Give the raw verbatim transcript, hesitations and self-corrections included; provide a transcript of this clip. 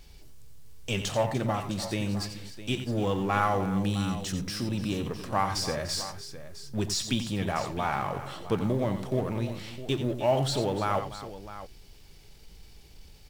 in talking about these things, it will allow me to truly be able to process with speaking it out loud. But more importantly, it will also allow